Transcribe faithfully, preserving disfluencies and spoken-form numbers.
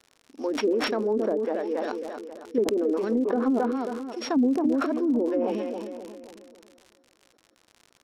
مجھے سموسہ چاہیے تھا لیکن انہوں نے کہا کہ سموسے ختم ہو گئے ہیں۔